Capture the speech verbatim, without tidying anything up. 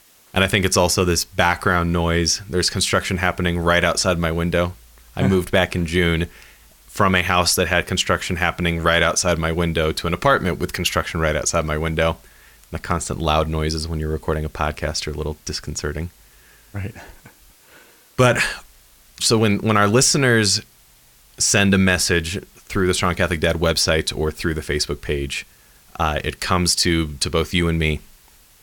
And I think it's also this background noise. There's construction happening right outside my window. I moved back in June from a house that had construction happening right outside my window to an apartment with construction right outside my window. The constant loud noises when you're recording a podcast are a little disconcerting. Right. But so when, when our listeners send a message through the Strong Catholic Dad website or through the Facebook page, uh, it comes to, to both you and me.